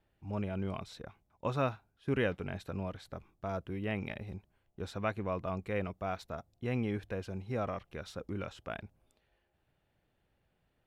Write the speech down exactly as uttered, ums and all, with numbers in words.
monia nyansseja. Osa syrjäytyneistä nuorista päätyy jengeihin, jossa väkivalta on keino päästä jengiyhteisön hierarkiassa ylöspäin.